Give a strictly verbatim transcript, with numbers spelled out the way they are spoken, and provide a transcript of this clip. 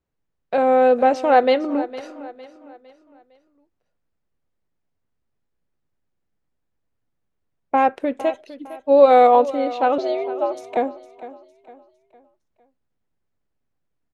Euh, bah, sur la même loupe. Bah, peut-être qu'il faut euh, en télécharger une dans ce cas.